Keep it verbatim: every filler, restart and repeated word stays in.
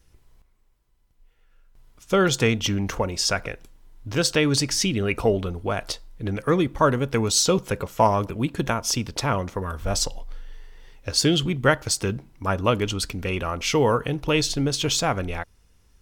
Thursday, June twenty-second. This day was exceedingly cold and wet, and in the early part of it there was so thick a fog that we could not see the town from our vessel. As soon as we'd breakfasted, my luggage was conveyed on shore and placed in Mister Savagnac.